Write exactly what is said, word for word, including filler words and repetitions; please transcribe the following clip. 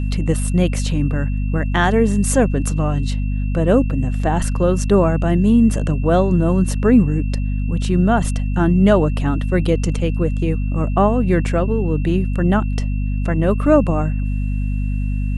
to the snake's chamber, where adders and serpents lodge, but open the fast-closed door by means of the well-known spring root, which you must on no account forget to take with you, or all your trouble will be for naught, for no crowbar